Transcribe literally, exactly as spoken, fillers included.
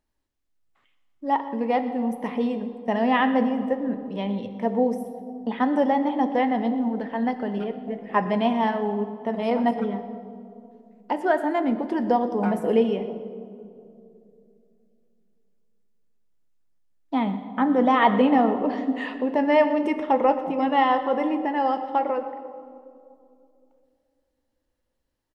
لا بجد مستحيل، ثانوية عامة دي بالذات م- يعني كابوس. الحمد لله ان احنا طلعنا منه ودخلنا كليات حبيناها وتغيرنا فيها. أسوأ سنة من كتر الضغط والمسؤولية. يعني الحمد لله عدينا و... وتمام، وانتي اتخرجتي وانا فاضل لي سنة واتخرج.